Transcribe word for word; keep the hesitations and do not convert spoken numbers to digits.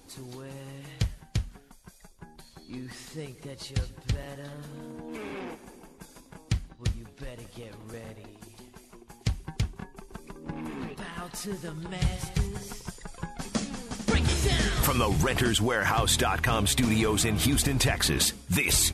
to where you think that you're better. Well, you better get ready. Bow to the masters. Break it down. From the Renters Warehouse dot com studios in Houston, Texas, this